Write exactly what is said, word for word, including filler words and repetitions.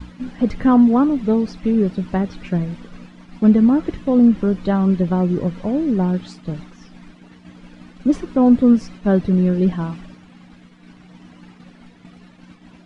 had come one of those periods of bad trade, when the market falling brought down the value of all large stocks. Mister Thornton's fell to nearly half.